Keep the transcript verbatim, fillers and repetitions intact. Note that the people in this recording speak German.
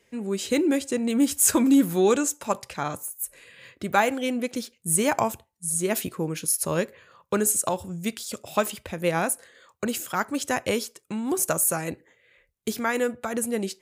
wo ich hin möchte, nämlich zum Niveau des Podcasts. Die beiden reden wirklich sehr oft sehr viel komisches Zeug und es ist auch wirklich häufig pervers und ich frage mich da echt, muss das sein? Ich meine, beide sind ja nicht